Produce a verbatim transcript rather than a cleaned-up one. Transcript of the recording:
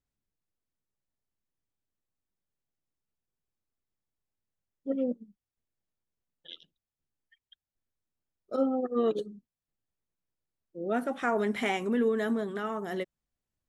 อืมเออหรือว่ากะเพรามันแพงก็ไม่รู้นะเมืองนอกอะเลย